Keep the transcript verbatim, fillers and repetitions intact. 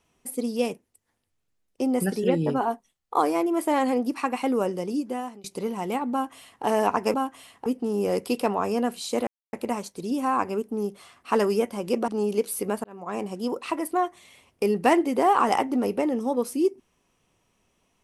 نثريات. ايه النثريات ده نثريات. بقى؟ اه يعني مثلا هنجيب حاجه حلوه لدليده، هنشتري لها لعبه، آه عجبها، عجبتني كيكه معينه في الشارع كده هشتريها، عجبتني حلويات هجيبها، عجبني لبس مثلا معين هجيبه. حاجه اسمها البند ده، على قد ما يبان ان هو بسيط